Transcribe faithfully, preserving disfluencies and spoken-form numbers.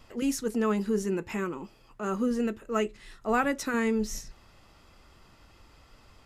at least with knowing who's in the panel, uh, who's in the, like, a lot of times